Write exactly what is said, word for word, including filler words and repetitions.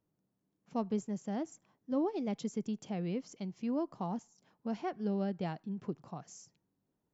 for businesses lower electricity tariffs and fuel costs will help lower their input costs